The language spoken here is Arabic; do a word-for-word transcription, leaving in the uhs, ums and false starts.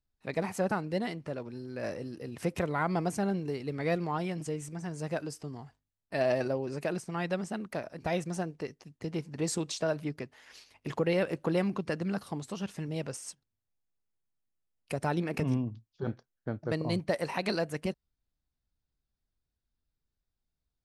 مجال الحسابات عندنا، انت لو ال- ال- الفكره العامه مثلا ل- لمجال معين زي مثلا الذكاء الاصطناعي. آه لو الذكاء الاصطناعي ده مثلا ك... انت عايز مثلا ت- ت- تبتدي تدرسه وتشتغل فيه وكده، الكليه الكليه ممكن تقدم لك خمستاشر في المية بس كتعليم اكاديمي. امم فهمت فهمتك بان اه. انت الحاجه اللي هتذاكرها